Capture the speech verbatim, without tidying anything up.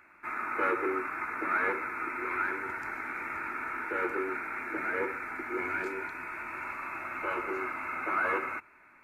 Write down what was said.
seven, five, one, seven, five, one, seven, five.